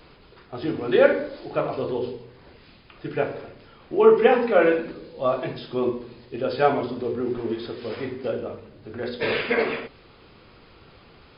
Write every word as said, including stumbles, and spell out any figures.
Han synger på en der, og kan alltid oss til prætkar. Og or prætkaren og enskål er det samme som da bruker vi sett for å hitte eller det greske.